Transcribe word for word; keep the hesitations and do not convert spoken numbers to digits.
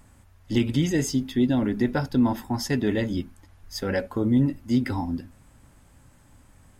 L'église est située dans le département français de l'Allier, sur la commune d'Ygrande.